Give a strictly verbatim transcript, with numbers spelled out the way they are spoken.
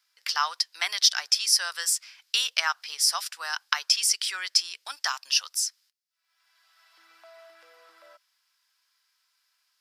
Cloud, Managed I T Service, E R P Software, I T Security und Datenschutz.